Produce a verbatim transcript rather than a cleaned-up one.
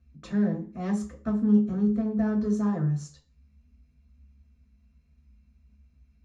Turn, ask of me anything thou desirest.